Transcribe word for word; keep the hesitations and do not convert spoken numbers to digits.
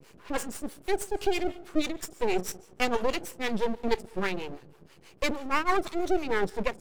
has a sophisticated predicts-based analytics engine in its brain. It allows engineers to get